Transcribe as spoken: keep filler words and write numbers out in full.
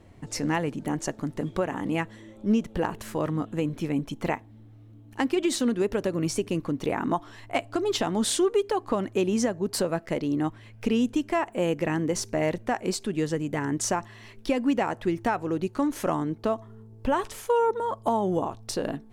nazionale di danza contemporanea N I D Platform duemilaventitré. Anche oggi sono due protagonisti che incontriamo e cominciamo subito con Elisa Guzzo-Vaccarino, critica e grande esperta e studiosa di danza, che ha guidato il tavolo di confronto Platform o What?